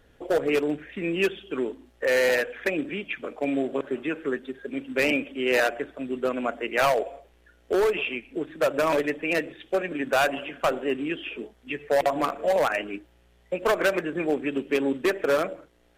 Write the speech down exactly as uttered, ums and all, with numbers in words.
Ocorrer um sinistro é, sem vítima, como você disse, Letícia, muito bem, que é a questão do dano material, hoje o cidadão ele tem a disponibilidade de fazer isso de forma online. Um programa desenvolvido pelo Detran,